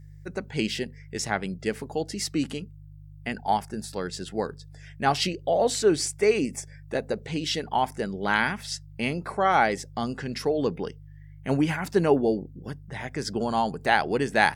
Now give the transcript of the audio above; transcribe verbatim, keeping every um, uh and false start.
that the patient is having difficulty speaking and often slurs his words. Now, she also states that the patient often laughs and cries uncontrollably. And we have to know, well, what the heck is going on with that? What is that?